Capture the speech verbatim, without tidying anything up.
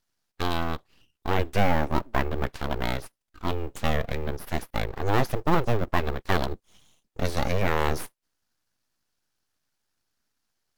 the idea of what Brendon McCullum is onto England's test team. And the most important thing with Brendon McCullum is that he has